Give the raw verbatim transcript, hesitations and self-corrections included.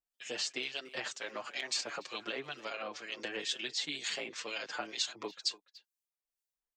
resteren echter nog ernstige problemen waarover in de resolutie geen vooruitgang is geboekt.